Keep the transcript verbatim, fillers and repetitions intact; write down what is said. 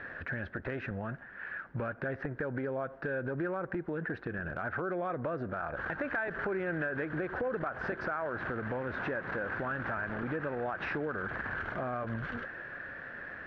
transportation one. But I think there'll be a lot. Uh, there'll be a lot of people interested in it. I've heard a lot of buzz about it. I think I put in. Uh, they they quote about six hours for the bonus jet uh, flying time, and we did it a lot shorter. Um,